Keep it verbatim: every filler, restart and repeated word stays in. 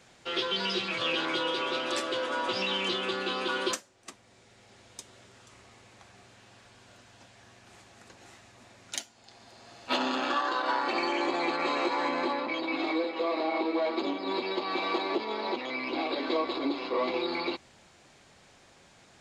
Control.